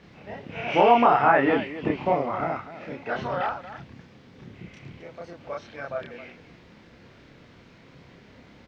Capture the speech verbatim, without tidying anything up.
Vamos amarrar ele. Tem como amarrar? Quer chorar? Quer fazer posse que é a barriga?